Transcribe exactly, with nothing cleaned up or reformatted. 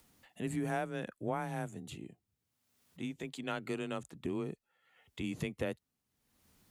And if you haven't, why haven't you? Do you think you're not good enough to do it? Do you think that